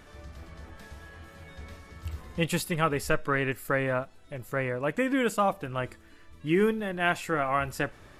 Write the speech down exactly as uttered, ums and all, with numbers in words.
Interesting how they separated Freya and Freyr. Like, they do this often. Like, Yoon and Astra are on sep